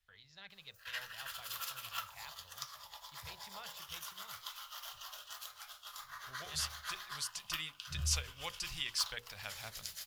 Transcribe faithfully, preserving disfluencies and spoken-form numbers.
He's not going to get bailed out by returns on capital. You paid too much. You paid too much. Well, what was, did, was did he? Did, so what did he expect to have happen?